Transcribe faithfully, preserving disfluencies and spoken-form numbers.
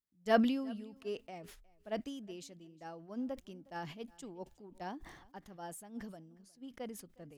W U K F ಪ್ರತಿ ದೇಶದಿಂದ ಒಂದಕ್ಕಿಂತ ಹೆಚ್ಚು ಒಕ್ಕೂಟ ಅಥವಾ ಸಂಘವನ್ನು ಸ್ವೀಕರಿಸುತ್ತದೆ.